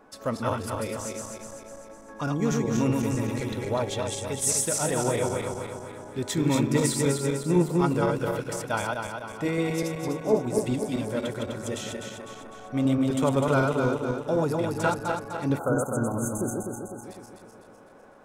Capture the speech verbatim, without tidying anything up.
from outer space. Unusual moon indicator to watch us. It's the other way away. The two moon disks will move under the fixed dial. They will always be in a vertical position, meaning the twelve o'clock will always be on top and the first of the moon.